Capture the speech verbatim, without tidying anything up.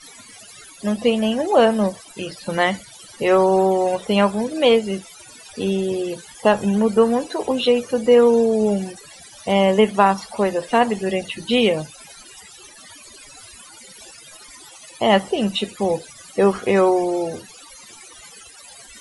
não tem nenhum ano isso, né? Eu tenho alguns meses e tá, mudou muito o jeito de eu é, levar as coisas, sabe? Durante o dia. É assim, tipo, eu, eu